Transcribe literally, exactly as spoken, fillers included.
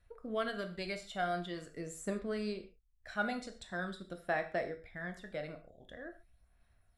I think one of the biggest challenges is simply coming to terms with the fact that your parents are getting older.